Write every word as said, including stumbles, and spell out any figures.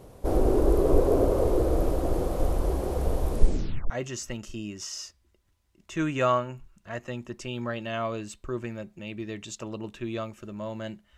I just think he's too young. I think the team right now is proving that maybe they're just a little too young for the moment.